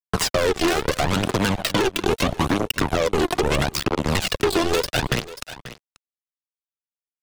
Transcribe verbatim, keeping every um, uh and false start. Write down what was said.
Zeit hier dahin kommentiert wird, die berühmt gewordene Kooperation nicht besonders angenehm.